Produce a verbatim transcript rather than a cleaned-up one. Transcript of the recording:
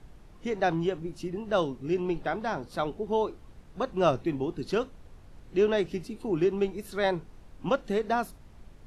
hiện đảm nhiệm vị trí đứng đầu Liên minh tám đảng trong Quốc hội, bất ngờ tuyên bố từ chức. Điều này khiến chính phủ Liên minh Israel mất thế đa